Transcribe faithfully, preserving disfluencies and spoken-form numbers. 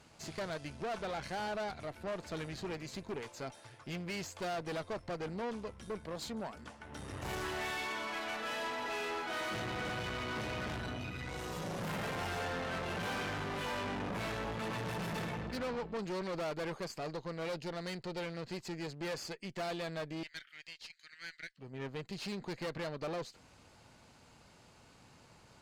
messicana di Guadalajara rafforza le misure di sicurezza in vista della Coppa del Mondo del prossimo anno. Di nuovo buongiorno da Dario Castaldo con l'aggiornamento delle notizie di S B S Italian di mercoledì cinque novembre duemilaventicinque che apriamo dall'Australia.